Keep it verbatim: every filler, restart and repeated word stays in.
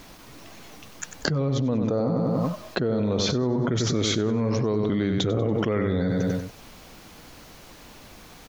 Cal esmentar que en la seva orquestració no es va utilitzar el clarinet.